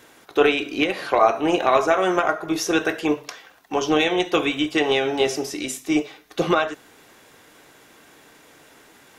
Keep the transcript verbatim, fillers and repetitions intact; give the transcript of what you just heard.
ktorý je chladný, ale zároveň má akoby v sebe taký, možno jemne to vidíte, nie, nie som si istý, kto máte